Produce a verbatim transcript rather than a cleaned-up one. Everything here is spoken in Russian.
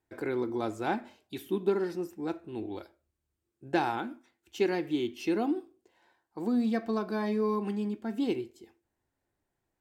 закрыла глаза и судорожно сглотнула. «Да, вчера вечером. Вы, я полагаю, мне не поверите».